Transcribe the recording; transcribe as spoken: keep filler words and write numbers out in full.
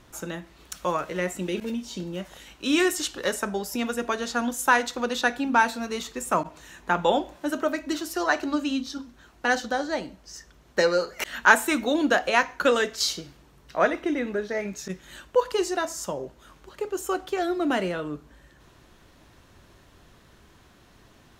né? Ó, ele é assim bem bonitinha. E esses, essa bolsinha você pode achar no site que eu vou deixar aqui embaixo na descrição, tá bom? Mas aproveita e deixa o seu like no vídeo para ajudar a gente. Tá bom? A segunda é a Clutch. Olha que linda, gente. Por que girassol? Porque a pessoa que ama amarelo.